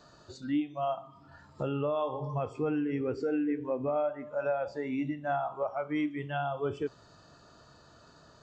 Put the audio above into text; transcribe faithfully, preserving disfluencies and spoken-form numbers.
तस्लीमा। अल्लाहुम्मा सल्लि व सल्लिम व बारिक अला सय्यिदिना व हबीबिना व